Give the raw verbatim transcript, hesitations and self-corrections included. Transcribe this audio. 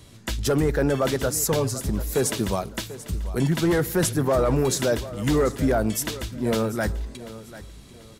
Jamaica never get a sound system festival. When people hear festival, are most like Europeans, you know, like